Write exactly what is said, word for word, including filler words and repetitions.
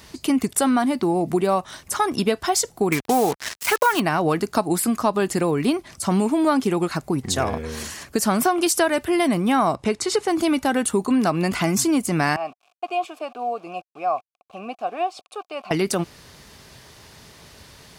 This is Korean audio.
치킨 득점만 해도 무려 천이백팔십 골이고 세 번이나 월드컵 우승컵을 들어올린 전무후무한 기록을 갖고 있죠. 네. 그 전성기 시절의 펠레는요. 백칠십 센티미터를 조금 넘는 단신이지만 헤딩슛에도 능했고요. 백 미터를 십 초대에 달릴 정도